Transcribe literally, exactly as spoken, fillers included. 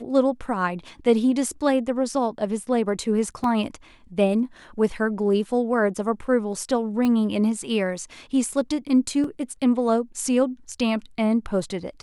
little pride that he displayed the result of his labor to his client. Then, with her gleeful words of approval still ringing in his ears, he slipped it into its envelope, sealed, stamped, and posted it.